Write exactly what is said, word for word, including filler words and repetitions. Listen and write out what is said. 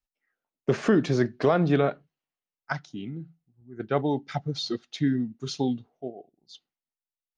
The fruit is a glandular achene with a double pappus of two bristled whorls.